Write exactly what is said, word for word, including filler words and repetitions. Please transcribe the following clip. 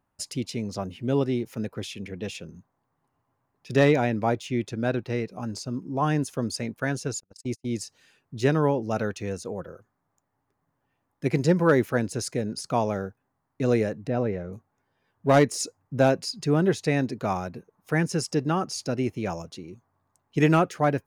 teachings on humility from the Christian tradition. Today, I invite you to meditate on some lines from Saint Francis of Assisi's general letter to his order. The contemporary Franciscan scholar Ilia Delio writes that to understand God, Francis did not study theology. He did not try to